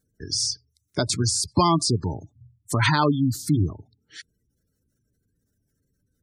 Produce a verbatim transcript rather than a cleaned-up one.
that's responsible for how you feel.